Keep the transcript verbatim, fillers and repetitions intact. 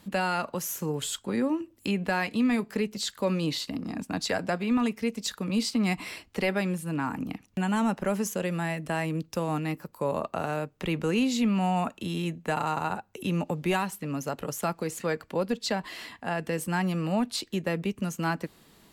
da osluškuju i da imaju kritičko mišljenje. Znači, da bi imali kritičko mišljenje, treba im znanje. Na nama profesorima je da im to nekako uh, približimo i da im objasnimo zapravo svako iz svojeg područja uh, da je znanje moć i da je bitno znati